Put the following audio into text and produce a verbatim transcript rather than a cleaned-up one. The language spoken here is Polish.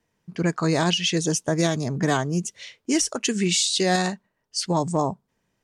które kojarzy się ze stawianiem granic, jest oczywiście słowo